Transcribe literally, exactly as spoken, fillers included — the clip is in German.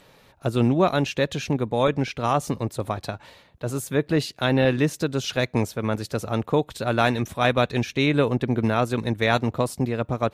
Also nur an städtischen Gebäuden, Straßen und so weiter. Das ist wirklich eine Liste des Schreckens, wenn man sich das anguckt. Allein im Freibad in Steele und im Gymnasium in Werden kosten die Reparaturen